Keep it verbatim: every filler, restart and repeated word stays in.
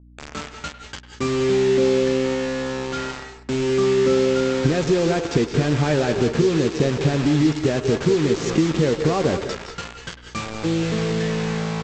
Mesolactic can highlight the coolness and can be used as a coolness skincare product.